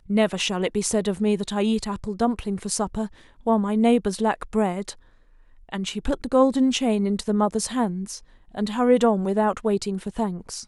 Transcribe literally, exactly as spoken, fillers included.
Never shall it be said of me that I eat apple dumpling for supper, while my neighbours lack bread." And she put the golden chain into the mother's hands, and hurried on without waiting for thanks.